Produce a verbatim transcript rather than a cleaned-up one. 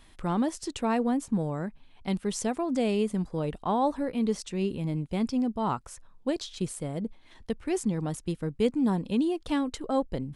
promised to try once more, and for several days employed all her industry in inventing a box, which, she said, the prisoner must be forbidden on any account to open.